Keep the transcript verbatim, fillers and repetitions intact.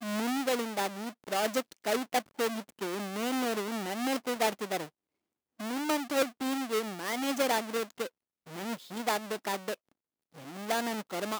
ಮುನ್ಗಳಿಂದಾಗಿ project ಕೈ ತಪ್ಪಿ ಹೋಗಿದ್ಕೆ ಮೇಲ್ನವರು ನನ್ನ ಕೂಗಾಡ್ತಿದ್ದಾರೆ. ನಿಮ್ಮಂಥವ್ರ ಟೀಮ್ಗೆ ಮ್ಯಾನೇಜರ್ ಆಗಿರೋದಕ್ಕೆ ನಂಗೆ ಹೀಗಾಗ್ಬೇಕಾದ್ದೆ. ಎಲ್ಲ ನನ್ನ ಕರ್ಮ.